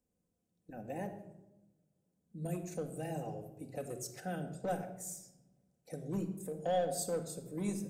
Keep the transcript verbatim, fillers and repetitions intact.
Now that mitral valve, because it's complex, can leak for all sorts of reasons.